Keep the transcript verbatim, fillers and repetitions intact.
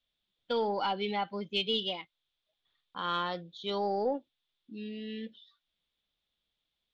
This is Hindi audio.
तो अभी मैं पूछती हूँ, ठीक है। आ, जो हम्म,